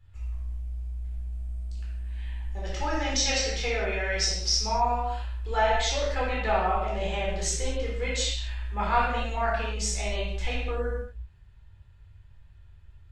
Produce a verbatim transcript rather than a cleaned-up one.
And the Toy Manchester Terrier is a small, black, short-coated dog, and they have distinctive, rich mahogany markings and a tapered